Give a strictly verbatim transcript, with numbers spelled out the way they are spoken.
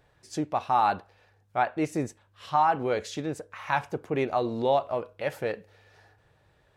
super hard, right? This is hard work. Students have to put in a lot of effort.